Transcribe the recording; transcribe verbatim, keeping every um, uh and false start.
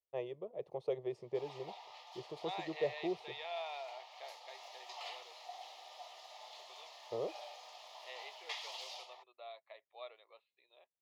Naíba, aí tu consegue ver isso em Teresina. E se tu for ah, seguir é, o percurso... É, isso aí a... Hã? É, esse é o fenômeno da caipora, o negócio assim, não é?